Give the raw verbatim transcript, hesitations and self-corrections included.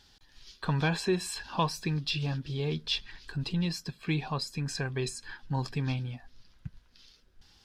Conversi's hosting GmbH continues the free hosting service Multimania.